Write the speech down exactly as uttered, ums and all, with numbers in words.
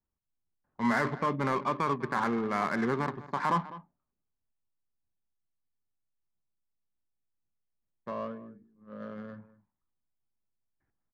هم عرفوا طب من القطر بتاع ال- اللي بيظهر في الصحراء؟ طيب. آه،